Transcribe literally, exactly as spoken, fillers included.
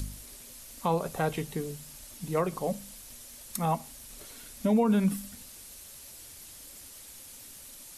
I'll attach it to the article. Well, no more than